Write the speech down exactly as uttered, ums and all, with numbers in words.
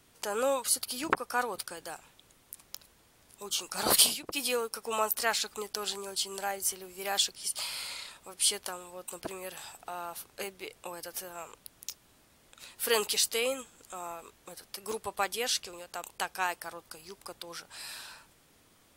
Да, ну, все-таки юбка короткая, да. Очень короткие юбки делают, как у монстряшек, мне тоже не очень нравится, или у веряшек есть. Вообще там, вот, например, Эбби, о, этот Фрэнкенштейн, этот, группа поддержки, у нее там такая короткая юбка тоже.